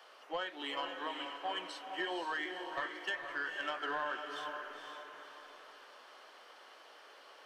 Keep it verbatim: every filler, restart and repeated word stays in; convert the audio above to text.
widely on Roman coins, jewelry, architecture, and other arts.